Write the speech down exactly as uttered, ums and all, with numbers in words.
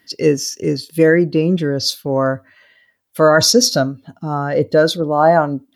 is is very dangerous for for our system. Uh, it does rely on